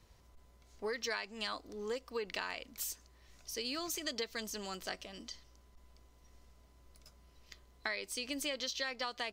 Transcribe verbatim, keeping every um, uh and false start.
we're dragging out liquid guides. So you'll see the difference in one second. Alright, so you can see I just dragged out that